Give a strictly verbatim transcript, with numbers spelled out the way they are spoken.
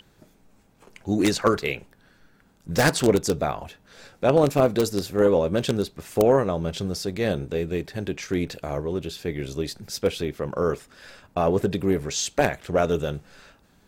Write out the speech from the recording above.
who is hurting. That's what it's about. Babylon five does this very well. I've mentioned this before, and I'll mention this again. They they tend to treat uh, religious figures, at least especially from Earth, uh, with a degree of respect rather than